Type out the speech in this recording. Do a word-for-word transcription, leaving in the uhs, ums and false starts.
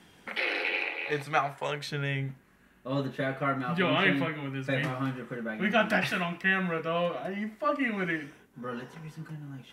It's malfunctioning. Oh, the trap card malfunctioning. Yo, I ain't fucking with this game. five hundred, put it back we in got that shit on camera, dog. I ain't fucking with it. Bro, let's do some kind of like